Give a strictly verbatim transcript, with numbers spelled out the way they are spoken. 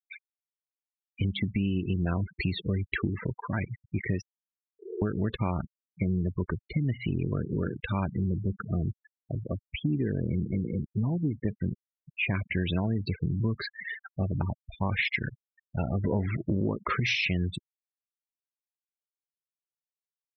and to be a mouthpiece or a tool for Christ, because we're, we're taught in the book of Timothy, we're, we're taught in the book um, of, of Peter, and, and, and all these different chapters and all these different books of about posture, uh, of, of what Christians